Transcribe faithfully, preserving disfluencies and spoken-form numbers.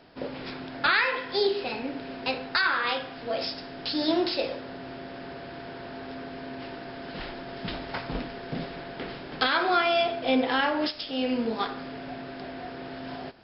I'm Ethan, and I voiced Team two. I'm Wyatt, and I was Team one.